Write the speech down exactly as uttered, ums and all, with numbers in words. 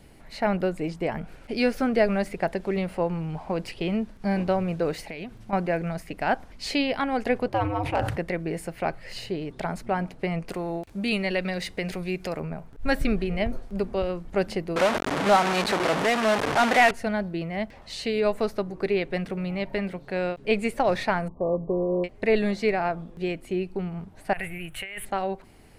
și am douăzeci de ani. Eu sunt diagnosticată cu limfom Hodgkin în două mii douăzeci și trei, m-au diagnosticat și anul trecut am aflat că trebuie să fac și transplant pentru binele meu și pentru viitorul meu. Mă simt bine după procedură, nu am nicio problemă, am reacționat bine și a fost o bucurie pentru mine pentru că exista o șansă de prelungire a vieții, cum s-ar zice, sau